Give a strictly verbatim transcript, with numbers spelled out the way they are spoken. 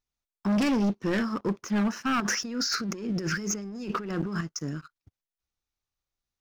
Angel Reaper obtient enfin un trio soudé de vrais amis et collaborateurs.